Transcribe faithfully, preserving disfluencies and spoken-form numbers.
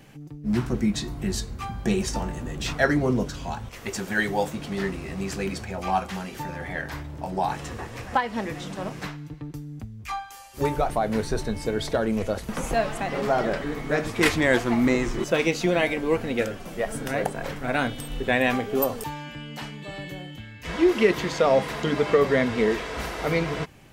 Newport Beach is based on image. Everyone looks hot. It's a very wealthy community, and these ladies pay a lot of money for their hair. A lot. five hundred total. We've got five new assistants that are starting with us. So excited. I love it. The education here is amazing. So I guess you and I are going to be working together. Yes, I'm right? So excited. Right on. The dynamic duo. You get yourself through the program here. I mean,